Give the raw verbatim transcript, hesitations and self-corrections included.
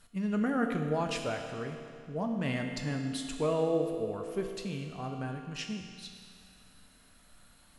In an American watch factory, one man tends twelve or fifteen automatic machines.